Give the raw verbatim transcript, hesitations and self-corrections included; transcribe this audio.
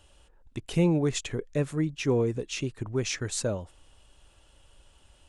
The king wished her every joy that she could wish herself.